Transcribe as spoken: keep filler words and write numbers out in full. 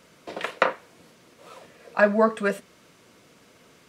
I worked with